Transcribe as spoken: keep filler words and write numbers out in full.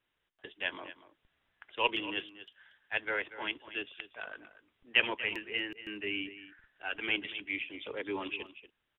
this demo. So I'll be using this at various points. This uh, demo page is in, in the uh, the main distribution, so everyone should